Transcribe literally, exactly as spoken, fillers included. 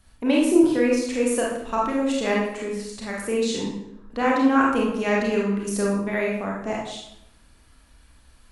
It makes me curious to trace up the popular strand of truth to taxation, but I do not think the idea would be so very far-fetched.